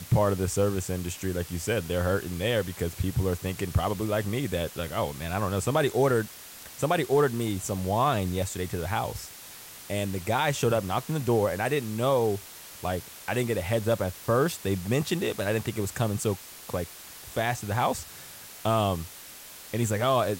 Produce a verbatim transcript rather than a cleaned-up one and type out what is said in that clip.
part of the service industry, like you said, they're hurting there because people are thinking probably like me that like, oh man, I don't know. Somebody ordered, somebody ordered me some wine yesterday to the house, and the guy showed up, knocked on the door, and I didn't know, like I didn't get a heads up at first. They mentioned it, but I didn't think it was coming so like fast to the house. Um, and he's like, oh, it,